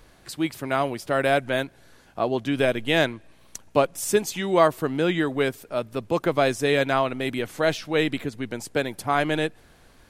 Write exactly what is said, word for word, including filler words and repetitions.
Six weeks from now when we start Advent, uh, we'll do that again. But since you are familiar with uh, the book of Isaiah now in maybe a fresh way because we've been spending time in it,